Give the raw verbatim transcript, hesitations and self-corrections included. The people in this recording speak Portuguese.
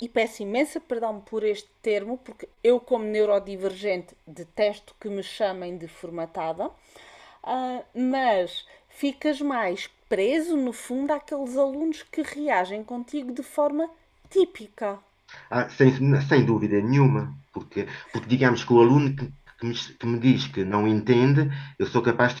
e peço imensa perdão por este termo, porque eu, como neurodivergente, detesto que me chamem de formatada, uh, mas ficas mais preso, no fundo, àqueles alunos que reagem contigo de forma típica. Ah, sem, sem dúvida nenhuma, porque, porque digamos que o aluno que, que, me, que me diz que não entende, eu sou capaz de